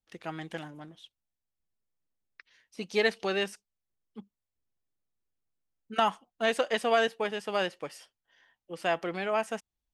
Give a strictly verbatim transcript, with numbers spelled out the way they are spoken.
prácticamente en las manos. Si quieres, puedes. No, eso, eso va después, eso va después. O sea, primero vas a